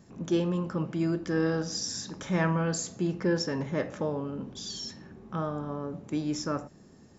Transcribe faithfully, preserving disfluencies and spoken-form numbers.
gaming computers, cameras, speakers and headphones uh these are